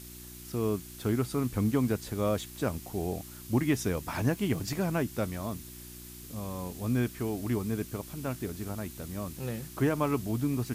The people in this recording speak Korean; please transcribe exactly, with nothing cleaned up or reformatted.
그래서 저희로서는 변경 자체가 쉽지 않고 모르겠어요. 만약에 여지가 하나 있다면 어, 원내대표 우리 원내대표가 판단할 때 여지가 하나 있다면 네. 그야말로 모든 것을